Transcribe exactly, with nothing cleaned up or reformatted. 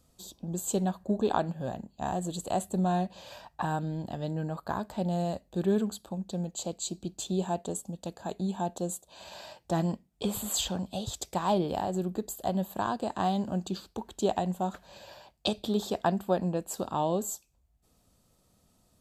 ein bisschen nach Google anhören. Ja, also das erste Mal, ähm, wenn du noch gar keine Berührungspunkte mit ChatGPT hattest, mit der K I hattest, dann ist es schon echt geil. Ja? Also du gibst eine Frage ein und die spuckt dir einfach etliche Antworten dazu aus.